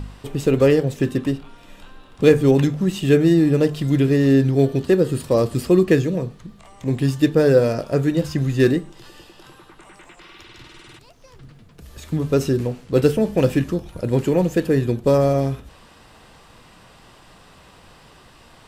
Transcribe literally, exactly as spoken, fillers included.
Spécial barrière, on se fait T P. Bref, alors du coup, si jamais il y en a qui voudraient nous rencontrer, bah ce sera, ce sera l'occasion. Donc n'hésitez pas à, à venir si vous y allez. Est-ce qu'on peut passer? Non. Bah de toute façon, on a fait le tour. Adventureland, en fait, ouais, ils n'ont pas...